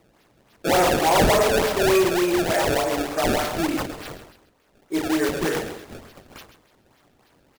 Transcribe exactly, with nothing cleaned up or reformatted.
Well, all of us say we have one in Christ Jesus, if we are Christians.